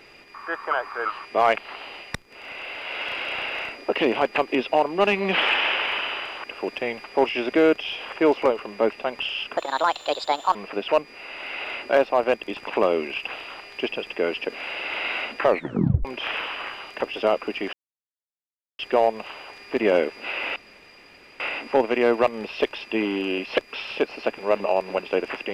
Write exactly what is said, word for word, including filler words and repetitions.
Disconnected. Bye. Okay, hide pump is on and running. fourteen. Voltages are good. Fuel's flowing from both tanks. Put in, I'd like gauge is staying on for this one. A S I vent is closed. Distance to go is checked. Captures out, crew chief. It's gone. Video. For the video, run sixty-six. It's the second run on Wednesday the fifteenth.